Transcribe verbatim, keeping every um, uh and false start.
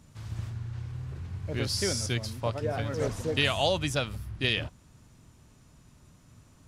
Oh, there's two in this six one. fucking yeah, fans. Yeah, all of these have. Yeah, yeah.